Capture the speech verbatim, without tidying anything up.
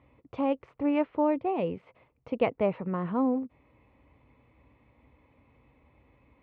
Takes three or four days to get there from my home.